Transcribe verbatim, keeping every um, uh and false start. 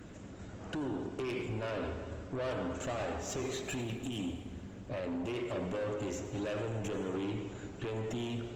two eight nine one five six three E, and date of birth is eleven January twenty